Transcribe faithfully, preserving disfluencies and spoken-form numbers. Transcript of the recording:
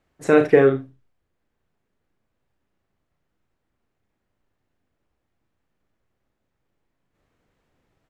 سنة كام؟